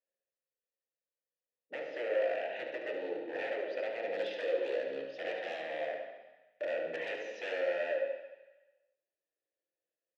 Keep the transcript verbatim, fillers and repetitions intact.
بس هو حتة العربي بصراحة أنا ماليش فيها أوي يعني بصراحة. آه، بحس